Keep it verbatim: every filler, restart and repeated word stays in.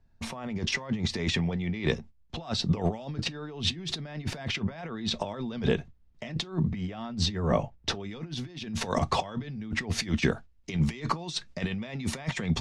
finding a charging station when you need it. Plus, the raw materials used to manufacture batteries are limited. Enter Beyond Zero, Toyota's vision for a carbon-neutral future in vehicles and in manufacturing